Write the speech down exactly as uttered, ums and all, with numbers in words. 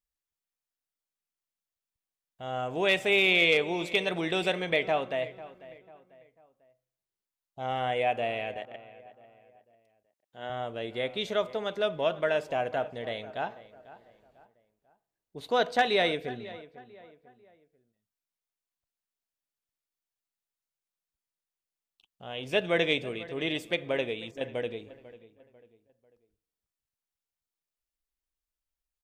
हाँ, वो ऐसे वो उसके अंदर बुलडोजर में बैठा होता है। हाँ, याद आया याद आया। हाँ भाई, जैकी श्रॉफ तो मतलब बहुत बड़ा स्टार था अपने टाइम का। उसको अच्छा लिया ये फिल्म में। हाँ, इज्जत बढ़ गई, थोड़ी थोड़ी रिस्पेक्ट बढ़ गई, इज्जत बढ़ गई।